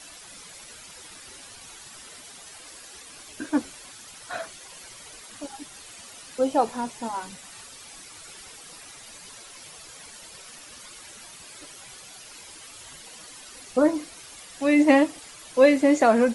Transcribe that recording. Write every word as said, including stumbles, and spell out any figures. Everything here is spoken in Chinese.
微笑 pasta。我我以前我以前小时候